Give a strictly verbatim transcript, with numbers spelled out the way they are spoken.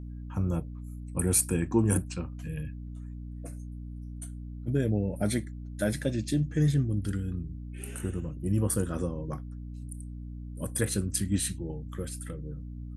한낱 어렸을 때의 꿈이었죠. 예. 근데 뭐 아직 아직까지 찐팬이신 분들은 그래도 막 유니버설 가서 막 어트랙션 즐기시고 그러시더라고요.